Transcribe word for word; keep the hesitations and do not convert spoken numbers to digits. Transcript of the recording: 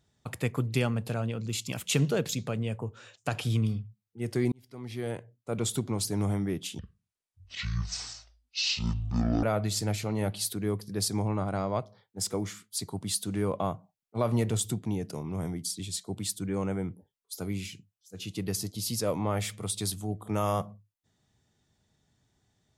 fakt jako diametrálně odlišný. A v čem to je případně jako tak jiný? Je to jiný v tom, že ta dostupnost je mnohem větší. Rád, když si našel nějaký studio, kde si mohl nahrávat, dneska už si koupíš studio a hlavně dostupný je to mnohem víc. Když si koupíš studio, nevím, stavíš, stačí ti deset tisíc a máš prostě zvuk na